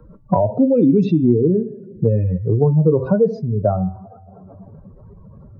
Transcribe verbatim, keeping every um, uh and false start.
어, 꿈을 이루시길 네, 응원하도록 하겠습니다.